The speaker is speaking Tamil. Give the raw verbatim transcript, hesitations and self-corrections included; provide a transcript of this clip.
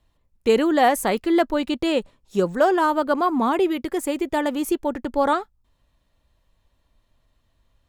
தெருவுல சைக்கிள்ல போய்கிட்டே எவ்ளோ லாவகமா மாடி வீட்டுக்கு செய்தித்தாள வீசி போட்டுட்டு போறான்.